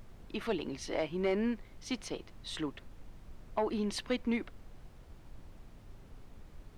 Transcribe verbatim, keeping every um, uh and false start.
i forlængelse af hinanden, citat slut. Og i en spritny